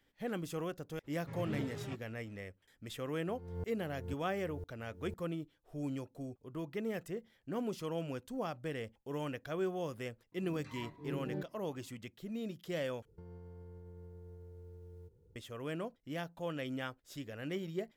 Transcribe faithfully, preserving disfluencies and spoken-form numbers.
Hena mĩcoro ĩtatũ ya kona inya ciganaine. Mĩcoro ĩno ĩna rangi wa yero kana ngoikoni hunyũku. Ũndũ ũngĩ nĩ atĩ no mũcoro ũmwe tu wa mbere ũroneka wĩ wothe, ĩno ĩngĩ ĩroneka oro gĩcunjĩ kĩnini kĩayo. Mĩcoro ĩno ya kona inya cigananĩirie